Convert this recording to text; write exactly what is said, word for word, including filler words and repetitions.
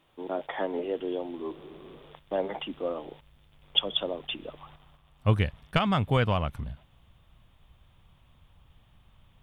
ငါခံနေရတဲ့ကြောင့်မလို့နိုင်မထိသွားတော့၆ချက်လောက်ထိတာပါဟုတ်ကဲ့ကားမှန်ကွဲသွားလားခင်ဗျာ